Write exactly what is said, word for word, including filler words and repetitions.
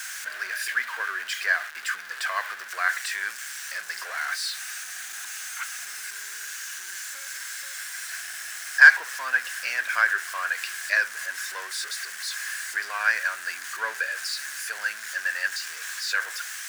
Only a three-quarter inch gap between the top of the black tube and the glass. Aquaponic and hydroponic ebb and flow systems rely on the grow beds filling and then emptying several times.